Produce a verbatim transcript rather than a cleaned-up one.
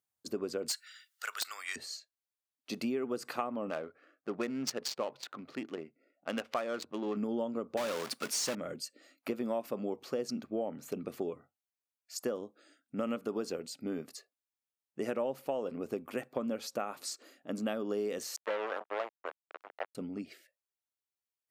the wizards, but it was no use. Jadir was calmer now. The winds had stopped completely, and the fires below no longer boiled but simmered, giving off a more pleasant warmth than before. Still, none of the wizards moved. They had all fallen with a grip on their staffs, and now lay as still and lifeless as an autumn leaf.